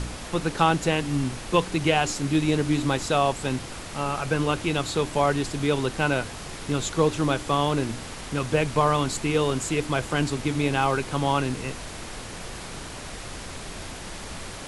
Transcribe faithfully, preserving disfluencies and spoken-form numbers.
put the content and book the guests and do the interviews myself. And uh, I've been lucky enough so far just to be able to kind of, you know, scroll through my phone and, you know, beg, borrow, and steal and see if my friends will give me an hour to come on and,